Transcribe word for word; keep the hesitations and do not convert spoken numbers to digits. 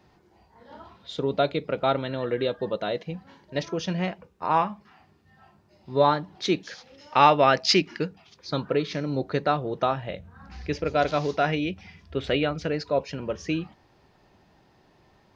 श्रोता के प्रकार मैंने ऑलरेडी आपको बताए थे। नेक्स्ट क्वेश्चन है आवाचिक आवाचिक संप्रेषण मुख्यतः होता है, किस प्रकार का होता है ये? तो सही आंसर है इसका ऑप्शन नंबर सी,